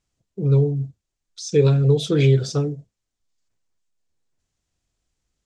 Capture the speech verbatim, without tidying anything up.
Não, sei lá, eu não sugiro, sabe?